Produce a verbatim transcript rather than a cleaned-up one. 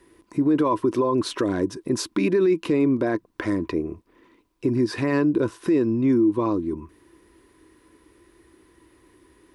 He went off with long strides, and speedily came back panting, in his hand a thin new volume.